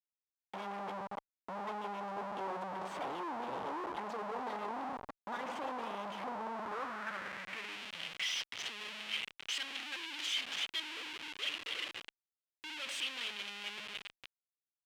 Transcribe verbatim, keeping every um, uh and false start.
And same name as a woman my same age who